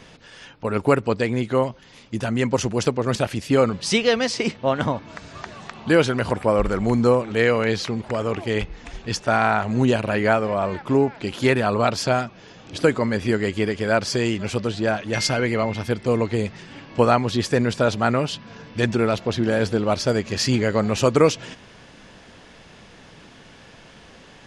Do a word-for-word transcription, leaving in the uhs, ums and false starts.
por el cuerpo técnico y también, por supuesto, por nuestra afición. ¿Sigue Messi o no? Leo es el mejor jugador del mundo. Leo es un jugador que está muy arraigado al club, que quiere al Barça. Estoy convencido que quiere quedarse y nosotros ya, ya sabe que vamos a hacer todo lo que podamos y esté en nuestras manos, dentro de las posibilidades del Barça, de que siga con nosotros.